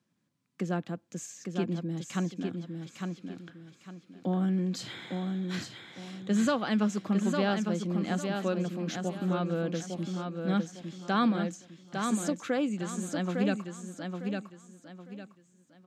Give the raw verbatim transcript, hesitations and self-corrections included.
gesagt habe, das gesagt geht nicht mehr, ich kann nicht mehr, ich kann nicht mehr, ich kann nicht mehr, ich kann nicht mehr. Und, und das ist auch einfach so kontrovers, weil ich in den ersten Folgen davon gesprochen habe, dass ich mich habe, ne, damals, damals, das ist so crazy, das ist einfach wieder, das ist einfach wieder, das ist einfach wieder.